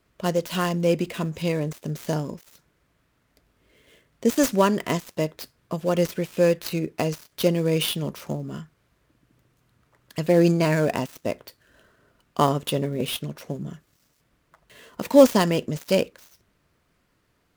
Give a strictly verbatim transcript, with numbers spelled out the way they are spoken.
by the time they become parents themselves. This is one aspect of what is referred to as generational trauma, a very narrow aspect of generational trauma. Of course, I make mistakes.